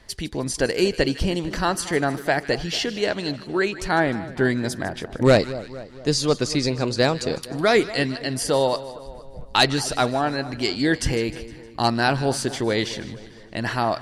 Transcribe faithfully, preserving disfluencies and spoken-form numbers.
people instead of eight, that he can't even concentrate on the fact that he should be having a great time during this matchup. Right. right. This is what the season comes down to. Right. And and so I just I wanted to get your take on that whole situation and how